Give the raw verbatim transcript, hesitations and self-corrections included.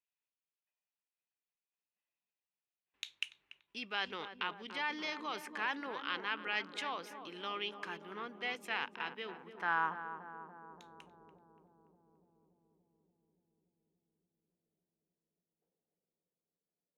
Ibadan, Abuja, Lagos, Kano, Anambra, Jos, Ilorin, Kaduna, Delta, Abeokuta.